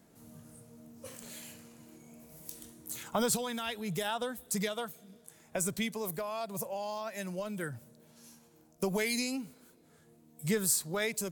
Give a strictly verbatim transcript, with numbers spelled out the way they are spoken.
On this holy night, we gather together as the people of God with awe and wonder. The waiting gives way to